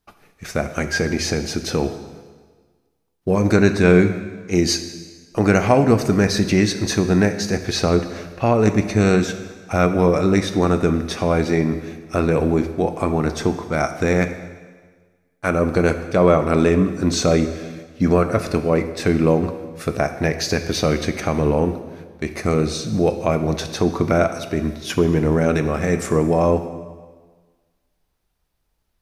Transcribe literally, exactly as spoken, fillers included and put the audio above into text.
if that makes any sense at all. What I'm going to do is I'm going to hold off the messages until the next episode, partly because, uh, well, at least one of them ties in a little with what I want to talk about there. And I'm going to go out on a limb and say you won't have to wait too long for that next episode to come along, because what I want to talk about has been swimming around in my head for a while.